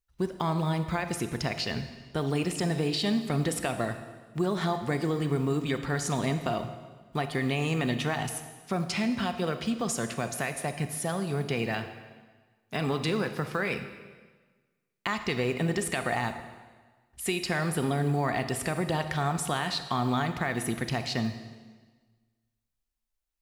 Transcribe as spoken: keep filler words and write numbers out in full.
With online privacy protection, the latest innovation from Discover, we'll help regularly remove your personal info, like your name and address, from ten popular people search websites that could sell your data. And we'll do it for free. Activate in the Discover app. See terms and learn more at discover dot com slash online privacy protection.